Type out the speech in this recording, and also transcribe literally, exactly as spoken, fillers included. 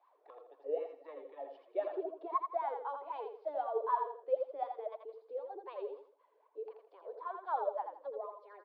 Yeah. To get them, okay, so um, they said that if you steal a base, you can steal a taco. That's the World Series